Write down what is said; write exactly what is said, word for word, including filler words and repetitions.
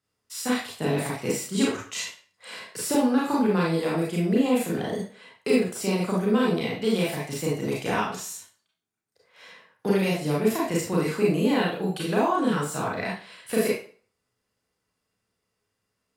sagt eller faktiskt gjort. Sådana komplimanger gör mycket mer för mig. Utseendekomplimanger, det ger faktiskt inte mycket alls. Och ni vet, jag blev faktiskt både generad och glad när han sa det. För, för